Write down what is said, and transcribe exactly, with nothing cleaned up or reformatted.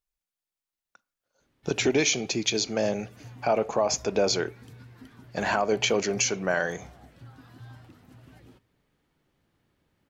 The tradition teaches men how to cross the desert and how their children should marry.